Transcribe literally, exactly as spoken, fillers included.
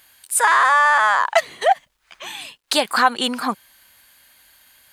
จ้าเกลียดความอินของ